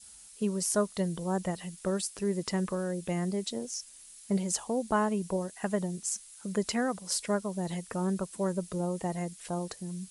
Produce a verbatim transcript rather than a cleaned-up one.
He was soaked in blood that had burst through the temporary bandages, and his whole body bore evidence of the terrible struggle that had gone before the blow that had felled him.